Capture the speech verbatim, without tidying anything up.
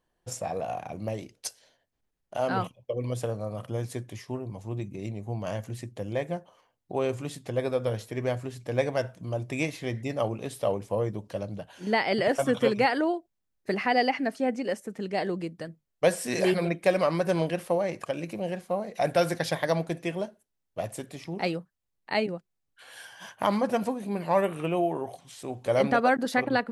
بس على على الميت. اعمل اه. خطة، اقول مثلا انا خلال ست شهور المفروض الجايين يكون معايا فلوس التلاجة، وفلوس التلاجة ده اقدر اشتري بيها فلوس التلاجة، ما ما التجئش للدين او القسط او الفوائد والكلام ده. لا، القسط انا خلال، تلجأ له. في الحالة اللي احنا فيها دي القسط تلجأ له جدا. بس احنا ليه؟ بنتكلم عامة من غير فوائد، خليكي من غير فوائد. انت قصدك عشان حاجة ممكن تغلى بعد ست شهور؟ ايوه. ايوه. عامة فوقك من حوار الغلو والرخص والكلام انت ده. برضو شكلك